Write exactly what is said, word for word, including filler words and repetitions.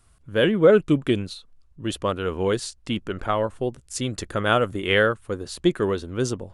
"Very well, Tompkins," responded a voice, deep and powerful, that seemed to come out of the air, for the speaker was invisible.